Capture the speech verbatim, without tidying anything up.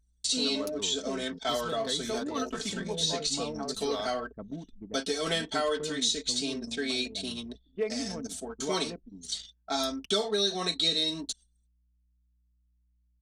which is Onan powered. Also, you have the Ember three sixteen, it's cold powered, but the Onan powered three sixteen, the three eighteen, and the four twenty. Um, don't really want to get into